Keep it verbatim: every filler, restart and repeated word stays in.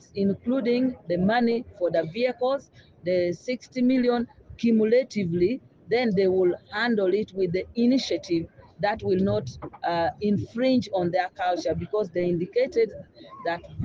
including the money for the vehicles, the sixty million cumulatively, then they will handle it with the initiative that will not uh, infringe on their culture, because they indicated that